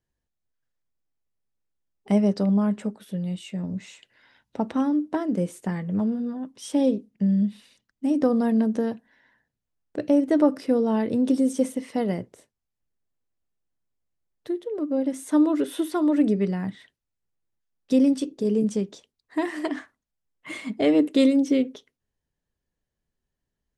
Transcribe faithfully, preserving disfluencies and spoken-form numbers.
Evet, onlar çok uzun yaşıyormuş. Papağan ben de isterdim ama şey hmm, neydi onların adı? Bu evde bakıyorlar. İngilizcesi ferret. Duydun mu böyle samur, su samuru gibiler. Gelincik gelincik. Evet, gelincik.